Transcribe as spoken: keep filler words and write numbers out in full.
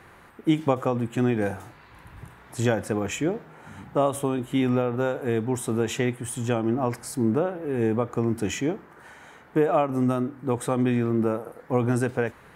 İlk bakkal dükkanıyla ticarete başlıyor. Daha sonraki yıllarda e, Bursa'da Şehreküstü Camii'nin alt kısmında e, bakkalını taşıyor. Ve ardından doksan bir yılında organize perakende